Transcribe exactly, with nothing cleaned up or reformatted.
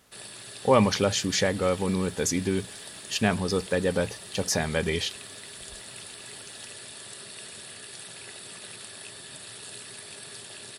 Olmos lassúsággal vonult az idő, s nem hozott egyebet, csak szenvedést.